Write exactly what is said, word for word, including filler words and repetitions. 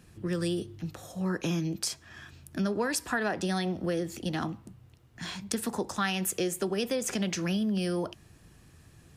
really important. And the worst part about dealing with, you know, difficult clients is the way that it's going to drain you